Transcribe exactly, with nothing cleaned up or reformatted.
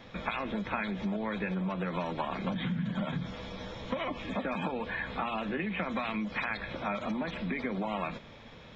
a thousand times more than the mother of all bombs. So uh, the neutron bomb packs a, a much bigger wallop.